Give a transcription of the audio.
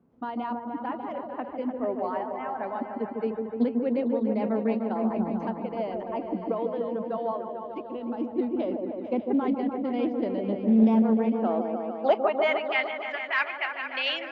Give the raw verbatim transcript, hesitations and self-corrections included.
My now, because I've had it tucked in for a while now, and I want this big liquid, it will never wrinkle. I can tuck it in. I can roll it in a ball, stick it in my suitcase, get to my destination, and it never wrinkles. Liquid knit again. It's a fabric that we named